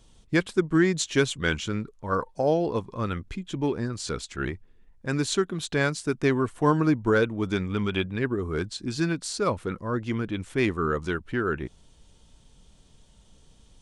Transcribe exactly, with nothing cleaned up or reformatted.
Yet the breeds just mentioned are all of unimpeachable ancestry, and the circumstance that they were formerly bred within limited neighborhoods is in itself an argument in favor of their purity.